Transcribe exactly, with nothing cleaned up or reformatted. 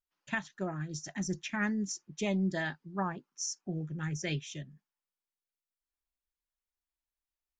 categorized as a transgender rights organization.